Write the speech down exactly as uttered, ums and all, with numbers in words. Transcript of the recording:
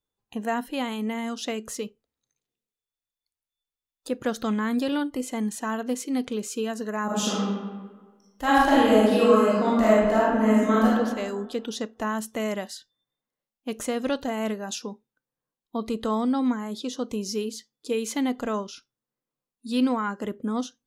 εδάφια ένα έως έξι. Και προς τον άγγελον της εν Σάρδεσιν εκκλησίας γράψον. Ταύτα λέγει ο έχων τα επτά πνεύματα του Θεού και τους επτά αστέρας. Εξεύρω τα έργα σου, ότι το όνομα έχεις ότι ζεις και είσαι νεκρός. Γίνου άγρυπνος